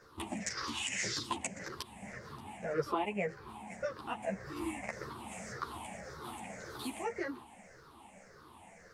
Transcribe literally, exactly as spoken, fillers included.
That was fine again. Keep looking.